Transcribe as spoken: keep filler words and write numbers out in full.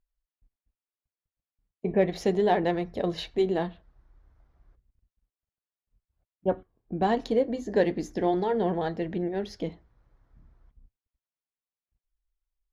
E, garipsediler demek ki alışık değiller. Ya belki de biz garibizdir, onlar normaldir bilmiyoruz ki.